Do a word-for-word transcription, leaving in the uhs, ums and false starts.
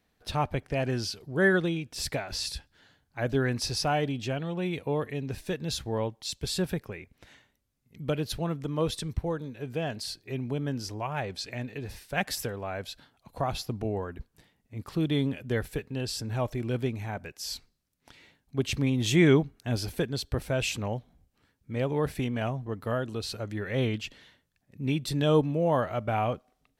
topic that is rarely discussed, either in society generally or in the fitness world specifically. But it's one of the most important events in women's lives, and it affects their lives across the board, including their fitness and healthy living habits. Which means you, as a fitness professional, male or female, regardless of your age, need to know more about